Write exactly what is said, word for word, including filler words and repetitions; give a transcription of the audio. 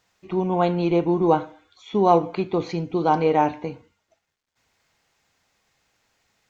Sentitu nuen nire burua, zu aurkitu zintudanera arte.